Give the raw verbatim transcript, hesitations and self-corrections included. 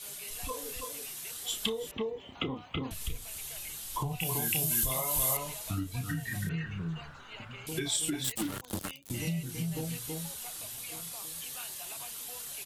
Stop, stop, stop, stop. Quand on n'entend pas le début du livre, est-ce que